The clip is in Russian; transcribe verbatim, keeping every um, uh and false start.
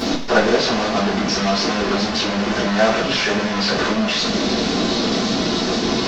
Прогресса можно добиться на основе развития внутреннего расширенного сотрудничества.